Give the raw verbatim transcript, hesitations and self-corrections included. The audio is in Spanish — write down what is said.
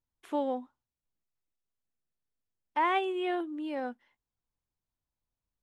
Fu. Ay, Dios mío.